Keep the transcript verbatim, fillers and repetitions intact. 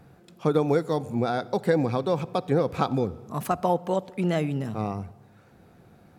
去到每一個誒屋企門口都不斷喺度拍門。On frappe aux portes une à une. 啊，